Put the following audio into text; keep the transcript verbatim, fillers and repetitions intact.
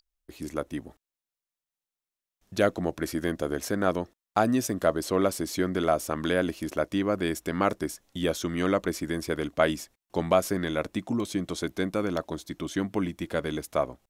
legislativo. Ya como presidenta del Senado, Áñez encabezó la sesión de la Asamblea Legislativa de este martes y asumió la presidencia del país, con base en el artículo ciento setenta de la Constitución Política del Estado.